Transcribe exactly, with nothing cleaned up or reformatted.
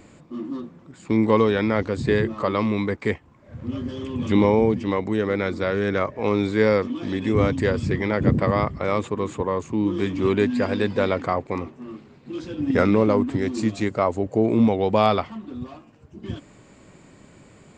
sunkalo yana ka se kalan mun bɛ kɛ juma o juma bu bɛ na zawiya la onze heures midi waati a seginna ka taga a y'a sɔrɔ sɔrɔsiw bɛ jɔlen cahale da la k'a kɔnɔ yan nɔ la u tun ye ci ci k'a fɔ ko u mago b'a la